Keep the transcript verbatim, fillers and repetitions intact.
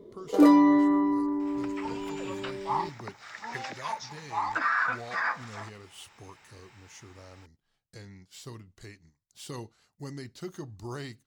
personally wish her luck. Like me, but that day, Walt, you know, he had a sport coat and a shirt on, and, and so did Peyton. So when they took a break,